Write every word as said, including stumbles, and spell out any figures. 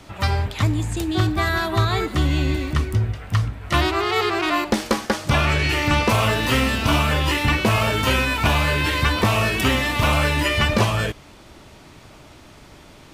Can you see me now? I'm here. Marlin, Marlin, Marlin, Marlin, Marlin, Marlin, Marlin, Marlin.